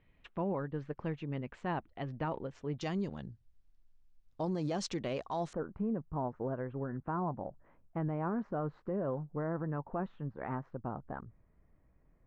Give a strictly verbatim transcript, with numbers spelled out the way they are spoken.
Four does the clergyman accept as doubtlessly genuine. Only yesterday, all thirteen of Paul's letters were infallible, and they are so still wherever no questions are asked about them.